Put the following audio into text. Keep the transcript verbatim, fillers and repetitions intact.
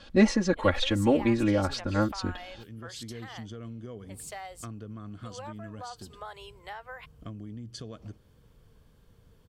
This is a question more easily asked than answered. Investigations are ongoing, and a man has been arrested. And we need to let the